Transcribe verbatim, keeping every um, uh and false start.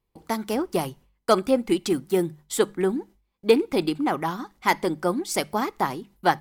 tăng kéo dài, cộng thêm thủy triều dân, sụp lún. Đến thời điểm nào đó, hạ tầng cống sẽ quá tải và